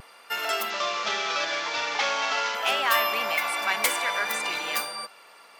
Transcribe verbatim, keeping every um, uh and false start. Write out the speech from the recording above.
A I remix by Mister Earth Studio.